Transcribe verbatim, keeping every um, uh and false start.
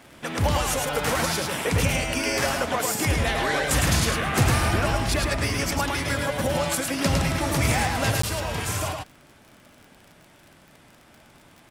Buzz off the pressure, it can't get under my skin, that real texture. Longevity is my needed report to the only move we have left.